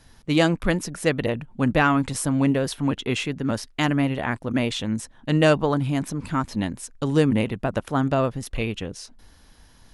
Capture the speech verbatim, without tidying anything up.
The young prince exhibited, when bowing to some windows from which issued the most animated acclamations, a noble and handsome countenance, illuminated by the flambeau of his pages.